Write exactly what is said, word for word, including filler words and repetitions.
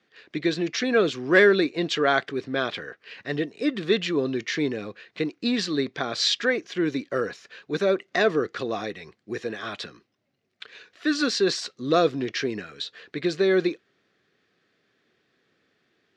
because neutrinos rarely interact with matter, and an individual neutrino can easily pass straight through the Earth without ever colliding with an atom. Physicists love neutrinos because they are the